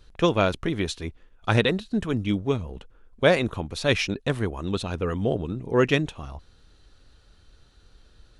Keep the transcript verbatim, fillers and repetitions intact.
Twelve hours previously I had entered into a new world, where in conversation everyone was either a Mormon or a Gentile.